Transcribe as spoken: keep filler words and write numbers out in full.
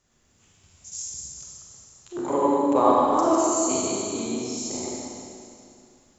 группа лосиси